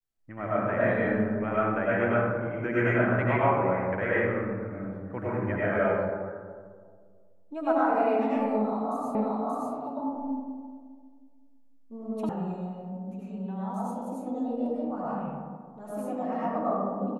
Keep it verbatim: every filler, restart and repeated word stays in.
Nhưng mà mình thấy vâng tại vì mình đương nhiên là mình thấy ngon rồi, cái đấy không thể phủ nhận được. Nhưng mà cái đấy thì họ sẽ không ừm, trong thì nó sẽ sinh ra những cái kết quả, nó sinh ra cả hai bậc,